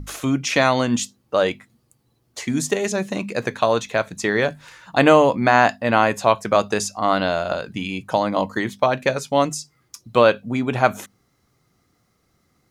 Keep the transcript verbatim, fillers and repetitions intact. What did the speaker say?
food challenge like Tuesdays, I think, at the college cafeteria. I know Matt and I talked about this on uh, the Calling All Creeps podcast once, but we would have